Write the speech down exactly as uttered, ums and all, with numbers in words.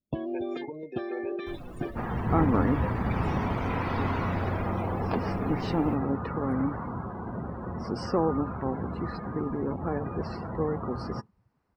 Peut-être fournir des données utilisées. Alright. System Shadow Auditorium. It's a Sullivan Hall, which used to be the Ohio Historical Society.